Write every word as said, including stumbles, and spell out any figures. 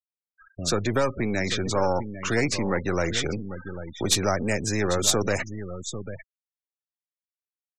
So developing nations are creating regulation, which is like net zero, so they